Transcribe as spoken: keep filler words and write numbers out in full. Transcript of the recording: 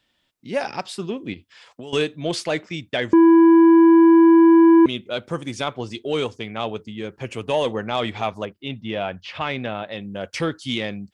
Yeah, absolutely. Well, it most likely diver- I mean, a perfect example is the oil thing now with the uh, petrodollar, where now you have like India and China and uh, Turkey and